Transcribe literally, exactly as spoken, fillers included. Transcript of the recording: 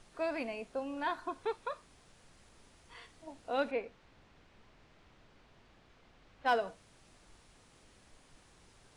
कोई भी नहीं, तुम ना ओके चलो